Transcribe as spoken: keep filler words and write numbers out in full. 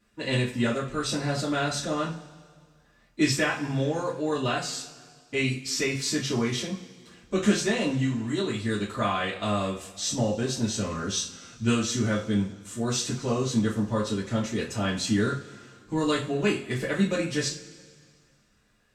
and if the other person has a mask on, is that more or less a safe situation? Because then you really hear the cry of small business owners, those who have been forced to close in different parts of the country at times here, who are like, well, wait, if everybody just